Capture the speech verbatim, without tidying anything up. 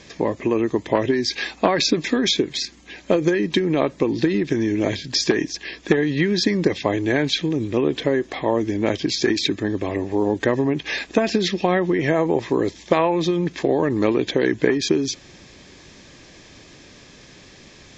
Our political parties are subversives. Uh, they do not believe in the United States. They are using the financial and military power of the United States to bring about a world government. That is why we have over a thousand foreign military bases